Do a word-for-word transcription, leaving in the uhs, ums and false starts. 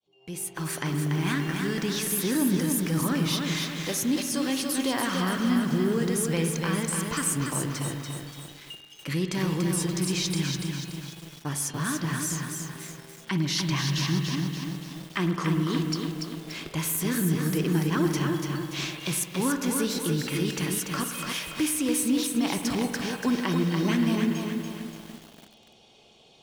Bis auf ein merkwürdig sirrendes Geräusch, das nicht so recht zu der erhabenen Ruhe des Weltalls passen wollte. Greta runzelte die Stirn. Was war das? Eine Sternschnuppe? Ein Komet? Das Sirren wurde immer lauter. Es bohrte sich in Gretas Kopf, bis sie es nicht mehr ertrug und einen langen